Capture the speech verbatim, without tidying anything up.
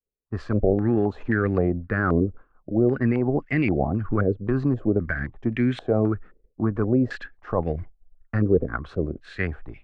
The simple rules here laid down will enable anyone who has business with a bank to do so with the least trouble and with absolute safety.